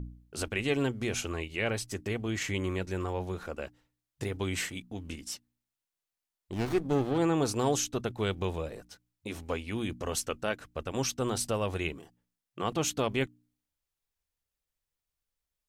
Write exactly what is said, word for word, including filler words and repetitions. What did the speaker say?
Запредельно бешеной ярости, требующей немедленного выхода, требующей убить. Югит был воином и знал, что такое бывает. И в бою, и просто так, потому что настало время. Ну а то, что объект